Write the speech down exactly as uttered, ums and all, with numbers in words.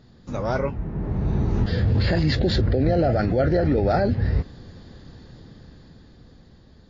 Navarro. Jalisco se pone a la vanguardia global.